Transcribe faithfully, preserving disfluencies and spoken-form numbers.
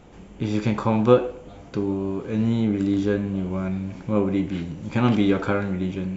if you can convert to any religion you want what would it be it cannot be your current religion